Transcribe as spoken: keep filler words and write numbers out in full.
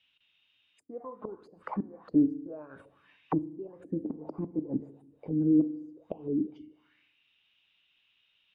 Several groups of characters serve as Felix's antagonists in The Lost Age.